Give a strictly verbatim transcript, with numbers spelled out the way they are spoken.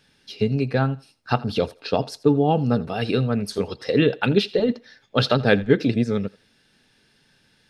Hingegangen, habe mich auf Jobs beworben, dann war ich irgendwann in so 'n Hotel angestellt und stand halt wirklich wie so 'n